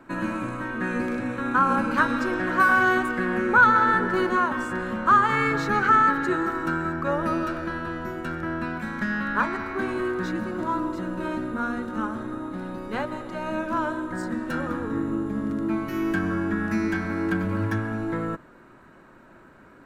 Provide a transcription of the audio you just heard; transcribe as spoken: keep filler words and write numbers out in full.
Our captain has commanded us, I shall have to go. And the queen, she didn't want to win my love, never dare answer no.